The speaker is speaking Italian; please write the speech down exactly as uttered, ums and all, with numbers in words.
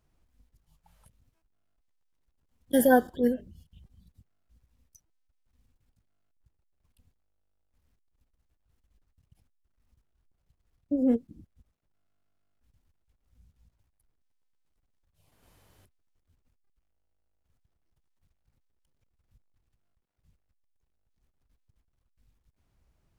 Esatto. Mhm.